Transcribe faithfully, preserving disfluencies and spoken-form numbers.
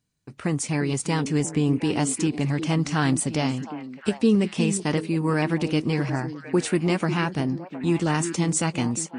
Prince Harry is down to his being B S deep in her ten times a day. It being the case that if you were ever to get near her, which would never happen, you'd last ten seconds.